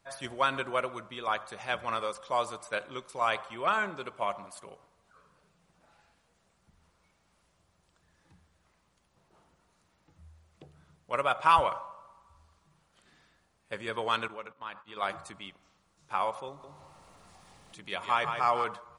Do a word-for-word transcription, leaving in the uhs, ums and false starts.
you've wondered what it would be like to have one of those closets that looks like you own the department store. What about power? Have you ever wondered what it might be like to be powerful? To be a high-powered